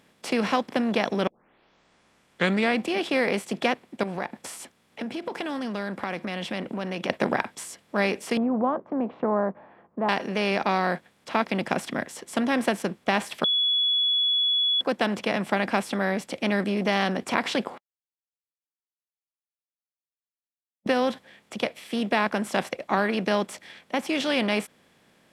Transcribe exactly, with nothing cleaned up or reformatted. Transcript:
to help them get little. And the idea here is to get the reps. And people can only learn product management when they get the reps, right? So you want to make sure that they are talking to customers. Sometimes that's the best for with them to get in front of customers, to interview them, to actually build, to get feedback on stuff they already built. That's usually a nice